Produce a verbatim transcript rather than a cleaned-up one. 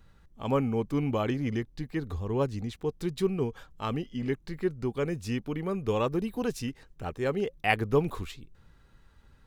আমার নতুন বাড়ির ইলেকট্রিকের ঘরোয়া জিনিসপত্রের জন্য আমি ইলেকট্রিকের দোকানে যে পরিমাণ দরাদরি করেছি তাতে আমি একদম খুশি।